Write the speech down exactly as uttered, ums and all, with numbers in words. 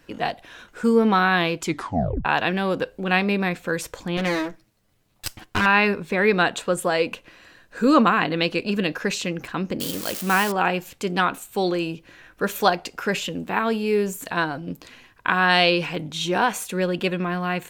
that who am I to that? I know that when I made my first planner, I very much was like, who am I to make it even a Christian company? Like, my life did not fully reflect Christian values. Um, I had just really given my life